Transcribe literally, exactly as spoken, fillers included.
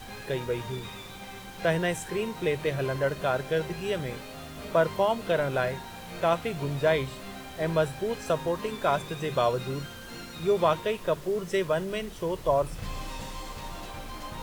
कई वई हुई त हिन स्क्रीन प्ले ते हलंदड़ कारकर्दगीअ में परफॉर्म करण लाइ काफ़ी गुंजाइश ऐं मज़बूत सपोर्टिंग कास्ट जे बावजूदि इहो वाक़ई कपूर जे वन मैन शो तौरु